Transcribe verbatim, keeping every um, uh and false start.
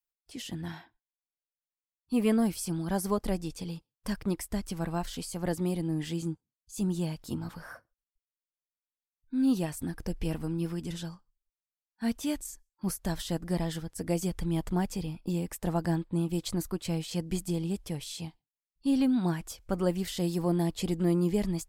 Тишина. И виной всему развод родителей, так не кстати ворвавшийся в размеренную жизнь семьи Акимовых. Неясно, кто первым не выдержал. Отец, уставший отгораживаться газетами от матери и экстравагантные, вечно скучающие от безделья тёщи. Или мать, подловившая его на очередной неверность